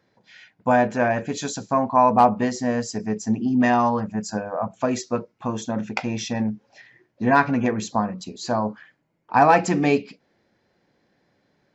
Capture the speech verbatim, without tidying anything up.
But uh, if it's just a phone call about business, if it's an email, if it's a, a Facebook post notification, you're not going to get responded to. So I like to make